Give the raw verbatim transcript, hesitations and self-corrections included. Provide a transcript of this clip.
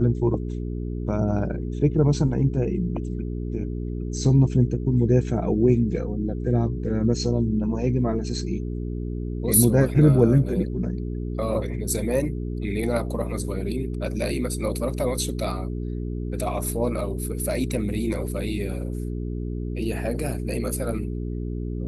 الانفراد. فالفكره مثلا انت بت- بت- بتصنف ان انت تكون مدافع او وينج، او ولا بتلعب مثلا مهاجم على اساس ايه؟ بص هو المدرب احنا ولا انت بيكون ايه؟ اه احنا زمان لما نيجي نلعب كورة احنا صغيرين هتلاقي مثلا لو اتفرجت على الماتش بتاع بتاع أطفال أو في, في أي تمرين أو في أي أي حاجة هتلاقي مثلا